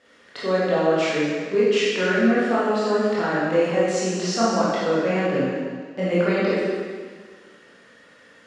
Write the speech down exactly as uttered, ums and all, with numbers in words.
to idolatry, which during their father's lifetime they had seemed somewhat to abandon, and they granted